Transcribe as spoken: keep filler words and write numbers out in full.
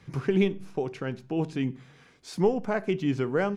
brilliant for transporting small packages around